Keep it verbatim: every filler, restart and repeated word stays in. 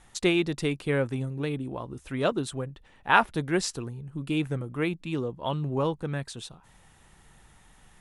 stayed to take care of the young lady while the three others went after Gristaline, who gave them a great deal of unwelcome exercise.